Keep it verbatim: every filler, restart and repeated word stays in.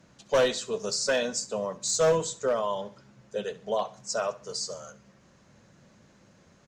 place with a sandstorm so strong that it blots out the sun.